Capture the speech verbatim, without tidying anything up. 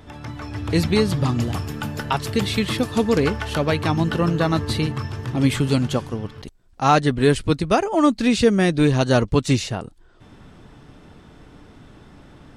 SBS Bangla আজকের শীর্ষ খবরে সবাইকে আমন্ত্রণ জানাচ্ছি আমি সুজন চক্রবর্তী। আজ বৃহস্পতিবার উনত্রিশে মে দুই হাজার পঁচিশ সাল।